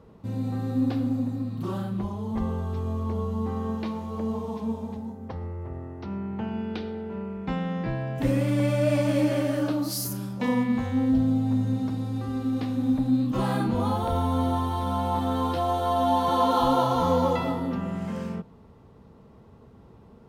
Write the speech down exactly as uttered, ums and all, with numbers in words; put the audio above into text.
do amor. Deus, o mundo amor.